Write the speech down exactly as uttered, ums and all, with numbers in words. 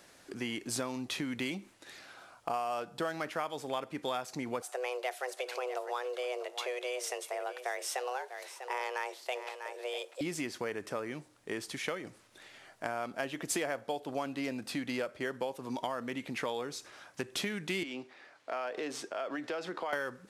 the Zone two D. Uh, during my travels, a lot of people ask me what's the main difference between the one D and the two D, since they look very similar, and I think the easiest way to tell you is to show you. Um, as you can see, I have both the one D and the two D up here. Both of them are MIDI controllers. The two D uh, is, uh, does require